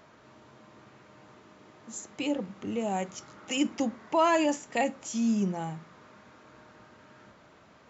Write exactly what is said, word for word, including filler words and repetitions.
сбер блядь ты тупая скотина